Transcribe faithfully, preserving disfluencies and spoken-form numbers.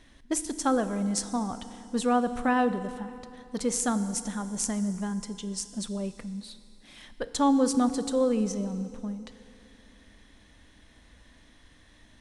Mister Tulliver, in his heart, was rather proud of the fact that his son was to have the same advantages as Wakem's. But Tom was not at all easy on the point.